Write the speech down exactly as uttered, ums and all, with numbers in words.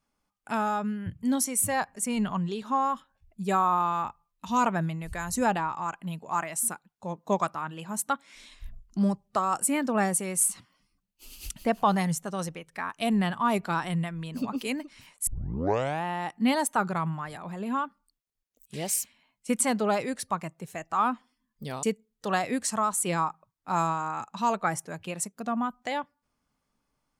Öm, no siis se, siinä on lihaa ja harvemmin nykyään syödään ar, niin kuin arjessa, ko- kokotaan lihasta, mutta siihen tulee siis, Teppo on tehnyt sitä tosi pitkään, ennen aikaa, ennen minuakin, neljäsataa grammaa jauhelihaa, yes. Sitten siihen tulee yksi paketti fetaa, joo. Sitten tulee yksi rasia äh, halkaistuja kirsikkotomaatteja,